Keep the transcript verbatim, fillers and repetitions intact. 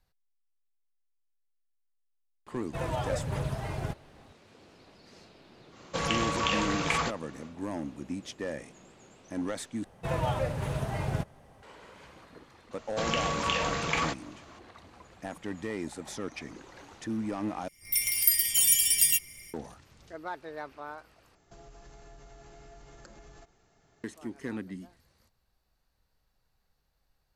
Crew got desperate. Fears of being discovered have grown with each day, and rescue... But all that is about to change. After days of searching, two young islanders... Rescue Kennedy.